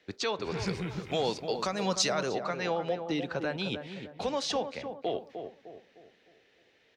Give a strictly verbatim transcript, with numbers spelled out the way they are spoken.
売っちゃおうってことですよ。もうお金持ちあるお金を持っている方にこの証券を